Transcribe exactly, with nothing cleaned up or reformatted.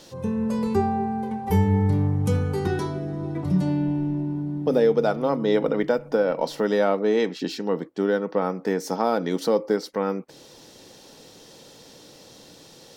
හොඳයි, ඔබ දන්නවා මේ වන විටත් ඔස්ට්‍රේලියාවේ විශේෂයෙන්ම වික්ටෝරියානු ප්‍රාන්තයේ සහ නිව් සවුත් වේල්ස් ප්‍රාන්තයේ